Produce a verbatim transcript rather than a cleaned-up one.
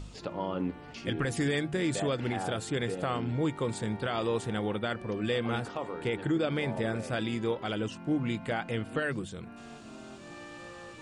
El presidente y su administración están muy concentrados en abordar problemas que crudamente han salido a la luz pública en Ferguson.